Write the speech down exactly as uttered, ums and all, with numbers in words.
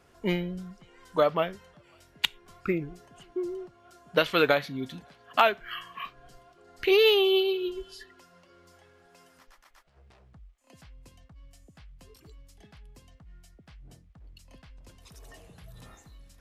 Mm, grab my penis. That's for the guys on YouTube. I peace.